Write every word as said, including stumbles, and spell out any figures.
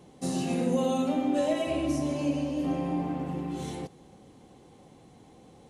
You are amazing.